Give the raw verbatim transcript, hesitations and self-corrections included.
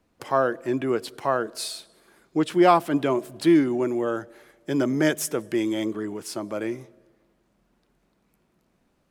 part into its parts, which we often don't do when we're in the midst of being angry with somebody.